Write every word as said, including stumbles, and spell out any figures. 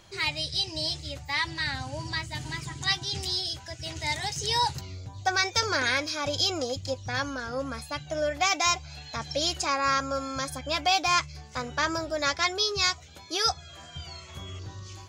Hari ini kita mau masak-masak lagi nih, ikutin terus yuk. Teman-teman, hari ini kita mau masak telur dadar, tapi cara memasaknya beda, tanpa menggunakan minyak. Yuk!